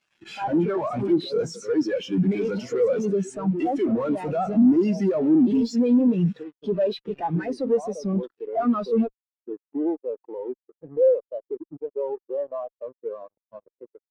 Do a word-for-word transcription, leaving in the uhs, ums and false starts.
And you know what, I think that's crazy actually, because I just realized if it weren't for that, maybe I wouldn't be. Treinamento, que vai explicar mais sobre esse assunto, é o nosso